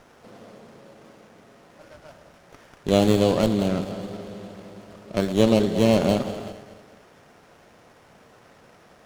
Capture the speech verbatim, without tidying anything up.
يعني لو أن الجمل جاء